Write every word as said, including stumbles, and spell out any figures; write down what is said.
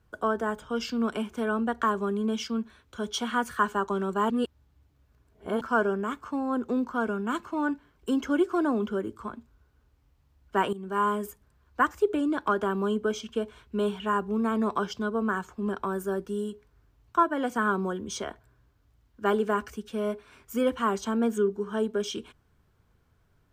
عادتهاشون و احترام به قوانینشون تا چه حد خفقان‌آور نیست. این کارو نکن، اون کارو نکن، اینطوری کن و اونطوری کن. و این وضع وقتی بین آدمایی باشه که مهربونن و آشنا با مفهوم آزادی قابل تحمل میشه. ولی وقتی که زیر پرچم زورگوهایی باشی